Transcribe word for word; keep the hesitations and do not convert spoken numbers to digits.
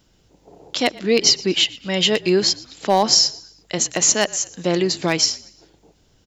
Cap rates which measure yields falls as assets values rise.